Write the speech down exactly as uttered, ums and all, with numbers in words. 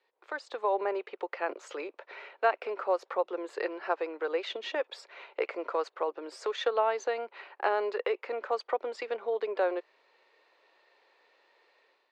First of all, many people can't sleep. That can cause problems in having relationships, it can cause problems socializing, and it can cause problems even holding down a